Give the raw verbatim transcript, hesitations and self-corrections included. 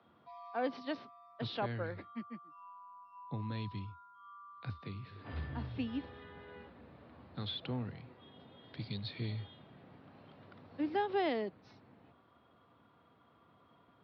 Or it's just a, a shopper. Or maybe a thief. A thief? Our story begins here. I love it.